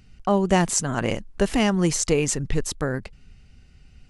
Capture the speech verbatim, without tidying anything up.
Oh, that's not it. The family stays in Pittsburgh.